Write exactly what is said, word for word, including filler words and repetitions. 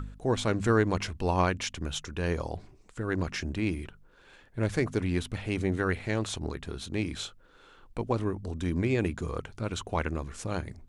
Of course, I'm very much obliged to Mister Dale, very much indeed, and I think that he is behaving very handsomely to his niece, but whether it will do me any good, that is quite another thing.